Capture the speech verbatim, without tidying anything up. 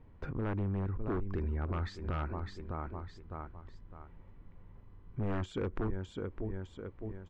Vladimir Putinia vastaan. Myös